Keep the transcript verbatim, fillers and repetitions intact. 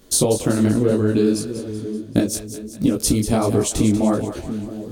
Soul Tournament or whatever it is. And it's, you know, Team Pal versus Team Mark.